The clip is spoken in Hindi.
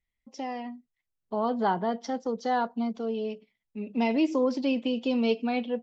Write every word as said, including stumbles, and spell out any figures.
अच्छा है। बहुत ज्यादा अच्छा सोचा है आपने तो ये। म- मैं भी सोच रही थी कि मेक माई ट्रिप